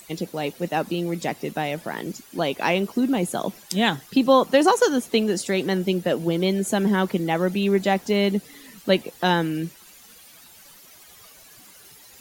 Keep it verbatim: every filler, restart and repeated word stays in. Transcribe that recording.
romantic life without being rejected by a friend. Like, I include myself. Yeah. People, there's also this thing that straight men think that women somehow can never be rejected. Like, um,